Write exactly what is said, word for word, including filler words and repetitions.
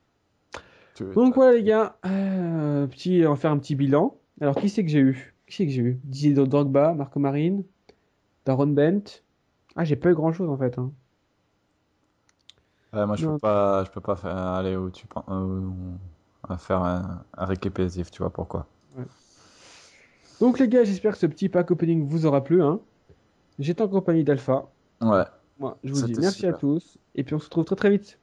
Donc voilà les gars, euh, petit, on va faire un petit bilan. Alors qui c'est que j'ai eu Qui c'est que j'ai eu Didier Drogba, Marco Marin, Darren Bent. Ah, j'ai pas eu grand chose en fait. Hein. Ouais, moi je non. peux pas, je peux pas faire aller où tu euh, faire un, un récapitulatif, tu vois pourquoi. Ouais. Donc les gars, j'espère que ce petit pack opening vous aura plu. Hein. J'étais en compagnie d'Alpha. Ouais. Moi, je vous C'était dis merci super. à tous et puis on se retrouve très très vite.